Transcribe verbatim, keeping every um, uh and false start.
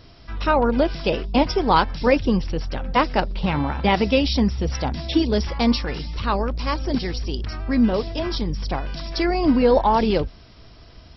power liftgate, anti-lock braking system, backup camera, navigation system, keyless entry, power passenger seat, remote engine start, steering wheel audio